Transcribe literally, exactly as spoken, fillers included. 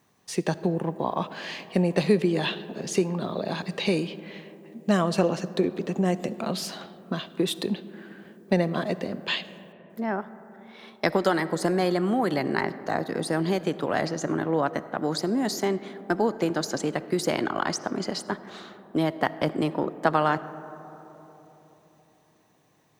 sitä turvaa ja niitä hyviä signaaleja, että hei, nämä on sellaiset tyypit, että näiden kanssa mä pystyn menemään eteenpäin. Joo. Ja kutonen, kun se meille muille näyttäytyy, se on heti tulee se semmoinen luotettavuus. Ja myös sen, me puhuttiin tuossa siitä kyseenalaistamisesta, niin että, että niin kuin tavallaan